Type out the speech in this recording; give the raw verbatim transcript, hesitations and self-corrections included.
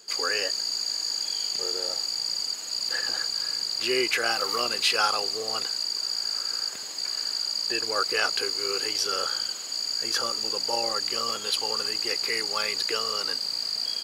for it. But uh, Jerry tried a running shot on one. Didn't work out too good. He's uh he's hunting with a borrowed gun this morning. He got Kerry Wayne's gun and